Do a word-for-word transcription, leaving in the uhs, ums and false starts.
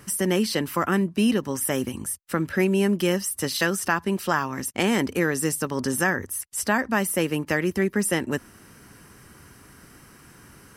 Destination for unbeatable savings. From premium gifts to show-stopping flowers and irresistible desserts. Start by saving thirty-three percent with